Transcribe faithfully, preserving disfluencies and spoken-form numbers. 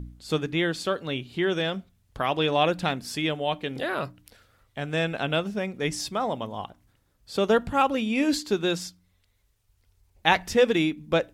So the deer certainly hear them, probably a lot of times see them walking. Yeah. And then another thing, they smell them a lot. So they're probably used to this activity, but